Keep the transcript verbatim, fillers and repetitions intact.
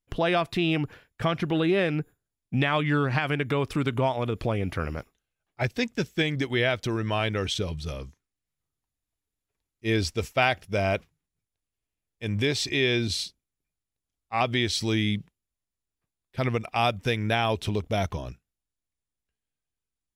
playoff team comfortably in, now you're having to go through the gauntlet of the play-in tournament. I think the thing that we have to remind ourselves of is the fact that, and this is obviously kind of an odd thing now to look back on,